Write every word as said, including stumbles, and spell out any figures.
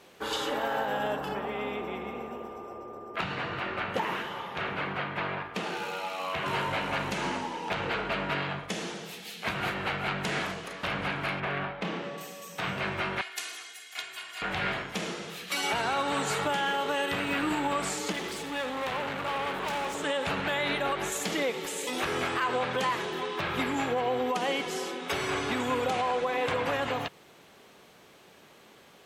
I were black, you were white. You would always wear the